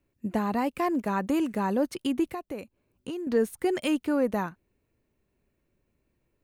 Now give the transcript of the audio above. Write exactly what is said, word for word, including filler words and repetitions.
ᱫᱟᱨᱟᱭᱠᱟᱱ ᱜᱟᱫᱮᱞ ᱜᱟᱞᱚᱪ ᱤᱫᱤ ᱠᱟᱛᱮ ᱤᱧ ᱨᱟᱹᱥᱠᱟᱹᱧ ᱟᱹᱭᱠᱟᱹᱣ ᱮᱫᱟ ᱾